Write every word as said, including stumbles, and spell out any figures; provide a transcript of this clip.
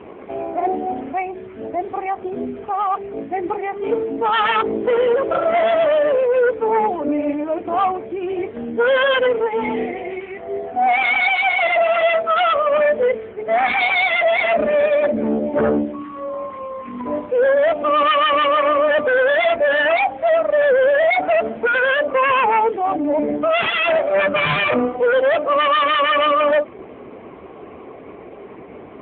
Sempre assista, sempre assista, con il cauci,